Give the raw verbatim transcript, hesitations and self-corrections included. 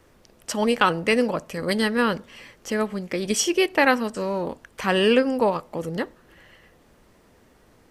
정의가 안 되는 것 같아요. 왜냐면 제가 보니까 이게 시기에 따라서도 다른 것 같거든요.